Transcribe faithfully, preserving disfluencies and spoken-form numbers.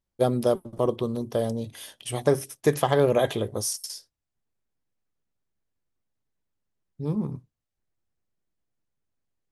جامدة برضو ان انت يعني مش محتاج تدفع حاجة غير اكلك بس. مم.